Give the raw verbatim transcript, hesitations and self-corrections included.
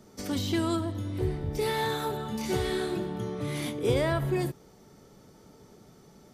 For sure, downtown, everything.